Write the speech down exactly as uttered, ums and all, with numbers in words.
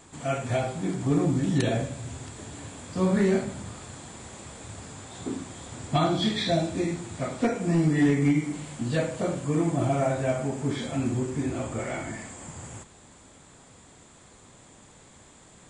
आध्यात्मिक गुरु मिल जाए तो भी मानसिक शांति तब तक नहीं मिलेगी जब तक गुरु महाराजा को कुछ अनुभूति न कराएं।